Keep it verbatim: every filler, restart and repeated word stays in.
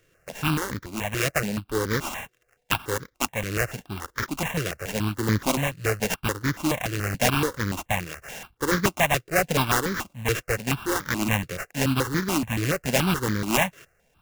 y en tu día a día también puedes hacer tareas aquí. Escucha ese dato, en el informe de desperdicio alimentario en España. Tres de cada cuatro hogares desperdician alimentos. Y en dos mil veintiuno tiramos de media